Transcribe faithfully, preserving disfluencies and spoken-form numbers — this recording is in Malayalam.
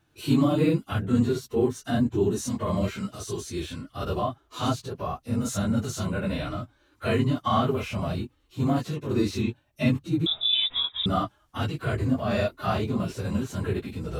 Himalayan adventure sports and tourism promotion association അഥവാ ഹാസ്റ്റപ എന്ന സന്നദ്ധ സംഘടനയാണ് കഴിഞ്ഞ ആറു വർഷമായി ഹിമാചൽ പ്രദേശിൽ എം ടി ബി എന്ന അതികഠിനമായ കായിക മത്സരങ്ങൾ സംഘടിപ്പിക്കുന്നത്.